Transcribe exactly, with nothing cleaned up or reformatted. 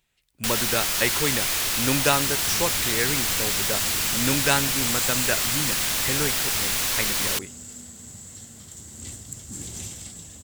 ꯃꯗꯨꯗ ꯑꯩꯈꯣꯏꯅ ꯅꯨꯡꯗꯥꯡꯗ ꯊ꯭ꯔꯣꯠ ꯀ꯭ꯂꯤꯌꯔꯤꯡ ꯇꯧꯕꯗ ꯅꯨꯡꯗꯥꯡꯒꯤ ꯃꯇꯝꯗ ꯃꯤꯅ ꯍꯦꯂꯣꯏ ꯊꯣꯛꯅꯩ ꯍꯥꯏꯅꯕ ꯌꯥꯎꯏ꯫